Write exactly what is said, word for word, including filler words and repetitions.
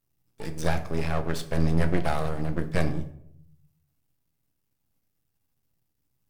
exactly how we're spending every dollar and every penny.